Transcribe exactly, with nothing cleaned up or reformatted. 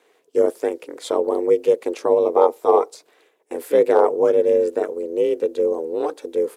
your thinking. So when we get control of our thoughts and figure out what it is that we need to do and want to do